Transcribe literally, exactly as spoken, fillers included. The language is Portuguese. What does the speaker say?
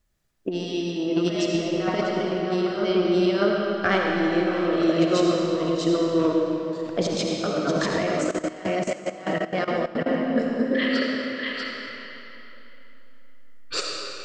E no mês de pandemia, aí a gente não. A gente falou, não, cara, essa, essa é a hora.